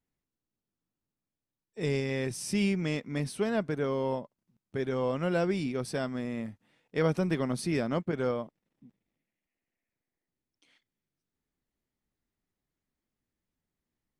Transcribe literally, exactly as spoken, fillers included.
Eh, sí, me, me suena, pero, pero no la vi. O sea, me, es bastante conocida, ¿no? Pero